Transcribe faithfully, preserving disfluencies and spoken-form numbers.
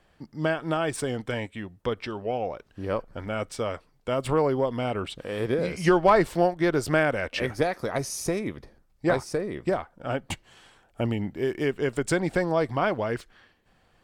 Matt and I saying thank you, but your wallet. Yep. And that's uh, that's really what matters. It is. Your wife won't get as mad at you. Exactly. I saved. Yeah. I saved. Yeah. I, I mean, if if it's anything like my wife,